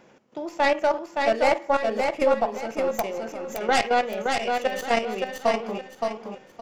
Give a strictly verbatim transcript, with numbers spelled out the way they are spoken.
two signs of the left one is pill boxes on sale. The right one is extra shine with pearl tooth.